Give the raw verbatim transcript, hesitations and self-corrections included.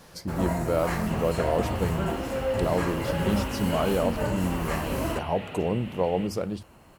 gegeben werden, die Leute rausspringen, glaube ich nicht. Zumal ja auch die, der Hauptgrund, warum es eigentlich